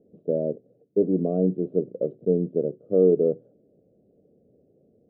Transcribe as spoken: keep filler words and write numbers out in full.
that it reminds us of, of things that occurred, or